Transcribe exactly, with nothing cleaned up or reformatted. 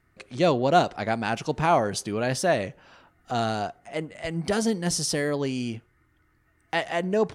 yo, what up? I got magical powers. Do what I say. Uh, and, and doesn't necessarily, at, at no